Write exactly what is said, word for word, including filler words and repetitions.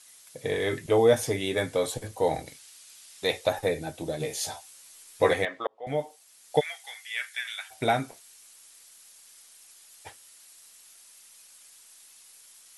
Eh, yo voy a seguir entonces con de estas de naturaleza. Por ejemplo, ¿cómo, cómo convierten las plantas